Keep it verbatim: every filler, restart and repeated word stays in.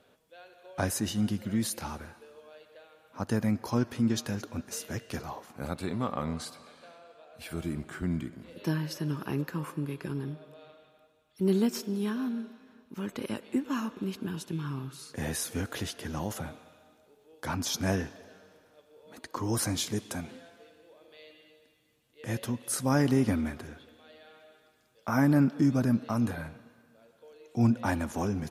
Als ich ihn gegrüßt habe, hat er den Kolb hingestellt und ist weggelaufen. Er hatte immer Angst, ich würde ihm kündigen. Da ist er noch einkaufen gegangen. In den letzten Jahren wollte er überhaupt nicht mehr aus dem Haus. Er ist wirklich gelaufen. Ganz schnell. Mit großen Schritten. Er trug zwei Regenmäntel. Einen über dem anderen. Und eine Wollmütze.